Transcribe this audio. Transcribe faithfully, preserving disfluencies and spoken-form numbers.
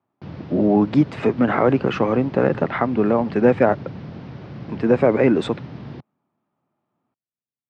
وجيت في من حوالي كشهرين تلاتة الحمد لله قمت دافع قمت دافع باقي الاقساط